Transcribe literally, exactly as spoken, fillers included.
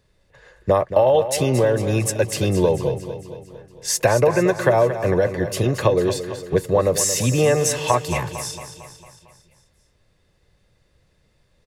Not all teamwear needs a team logo. Stand out in the crowd and rep your team colors with one of C D N's hockey hats.